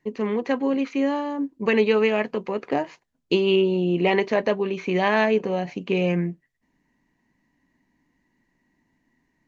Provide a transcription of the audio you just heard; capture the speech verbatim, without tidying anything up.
he hecho mucha publicidad. Bueno, yo veo harto podcast y le han hecho harta publicidad y todo, así que